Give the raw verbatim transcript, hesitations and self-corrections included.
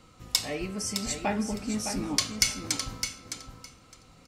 Aí vocês espalham um pouquinho assim, ó.